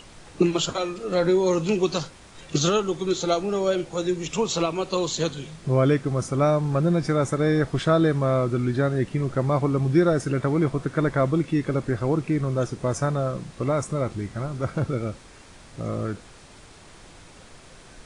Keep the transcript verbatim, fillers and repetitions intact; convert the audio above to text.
مشال رادیو اوردونکو ته زړه لکم سلامونه وایم خو دې ټول سلامت او صحت وي. وعلیکم السلام. مننه چې را سره خوشاله ما عبدالله جان یقینو کما خو مدیر اصل ټولې خو ته کله کابل کې کله پیښور کې نو داسې پاسانه پلاس نه راتلی کنه دا